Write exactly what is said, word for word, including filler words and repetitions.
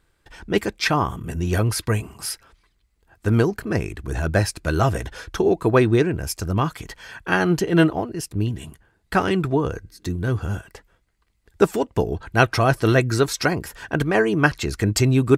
Make a charm in the young springs. The milkmaid with her best beloved talk away weariness to the market, and in an honest meaning, kind words do no hurt. The football now trieth the legs of strength, and merry matches continue good